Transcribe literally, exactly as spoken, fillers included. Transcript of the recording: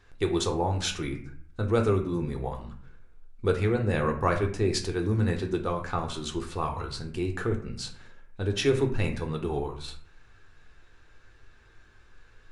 It was a long street, and rather a gloomy one, but here and there a brighter taste had illuminated the dark houses with flowers and gay curtains, and a cheerful paint on the doors.